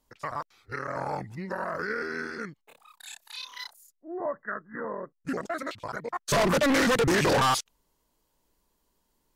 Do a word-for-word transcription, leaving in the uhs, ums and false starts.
Look at you!